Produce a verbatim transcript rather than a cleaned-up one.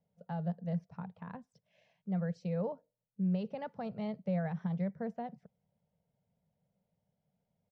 of this podcast. Number two, make an appointment. They are one hundred percent free.